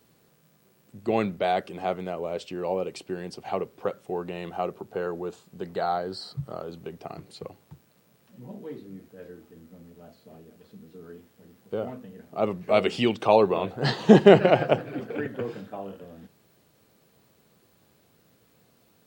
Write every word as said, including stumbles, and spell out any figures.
going back and having that last year, all that experience of how to prep for a game, how to prepare with the guys uh, is big time. So, in what ways are you better than when we last saw you? I guess in Missouri. Yeah, one thing, you know, I have a I have a healed collarbone. Pretty broken collarbone.